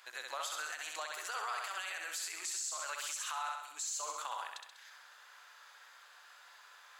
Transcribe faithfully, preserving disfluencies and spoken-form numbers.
at lunchtime, and he'd like, is that right, come in here? And it was, it was just so, like, his heart, he was so kind.